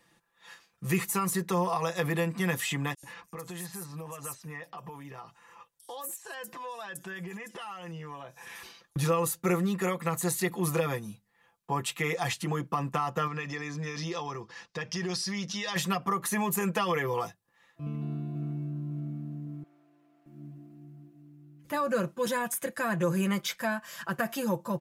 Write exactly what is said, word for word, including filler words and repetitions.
Vychcan si toho ale evidentně nevšimne, protože se znova zasměje a povídá. Ocet, vole, to je genitální, vole. Udělal z první krok na cestě k uzdravení. Počkej, až ti můj pan táta v neděli změří auru. Ta ti dosvítí až na Proximu Centauri, vole. Theodor pořád strká do hynečka a taky ho kopí